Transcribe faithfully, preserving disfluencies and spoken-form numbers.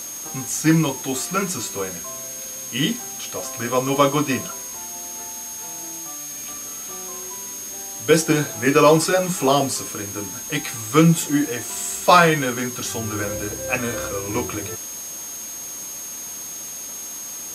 Зимното слънцестоење и щастлива нова година. Beste Nederlandse en Vlaamse vrienden, ik wens u een fijne winterzonnewende en een gelukkig